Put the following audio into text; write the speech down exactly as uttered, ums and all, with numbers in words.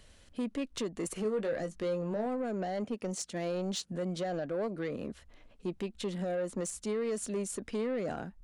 He pictured this Hilda as being more romantic and strange than Janet Orgreave. He pictured her as mysteriously superior.